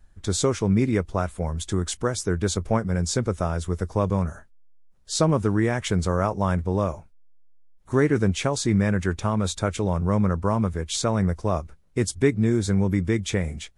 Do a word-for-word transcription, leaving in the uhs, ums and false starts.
to social media platforms to express their disappointment and sympathize with the club owner. Some of the reactions are outlined below. Greater than Chelsea manager Thomas Tuchel on Roman Abramovich selling the club. It's big news and will be big change,